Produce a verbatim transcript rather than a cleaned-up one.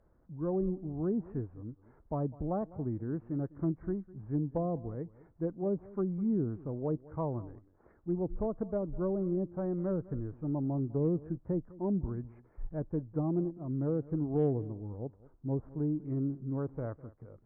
growing racism by black leaders in a country, Zimbabwe, that was for years a white colony. We will talk about growing anti-Americanism among those who take umbrage at the dominant American role in the world, mostly in North Africa.